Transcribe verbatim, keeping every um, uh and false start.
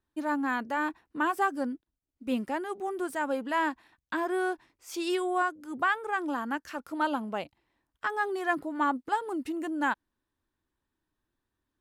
आंनि राङा दा मा जागोन? बेंकआनो बन्द जाबायब्ला आरो सी.ई.अ'.आ गोबां रां लाना खारखोमालांबाय, आं आंनि रांखौ माब्ला मोनफिनगोन ना?